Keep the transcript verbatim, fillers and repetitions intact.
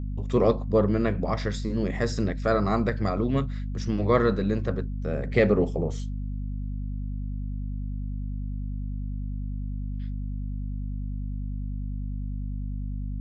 دكتور اكبر منك بعشر سنين ويحس انك فعلا عندك معلومة، مش مجرد اللي انت بتكابر وخلاص.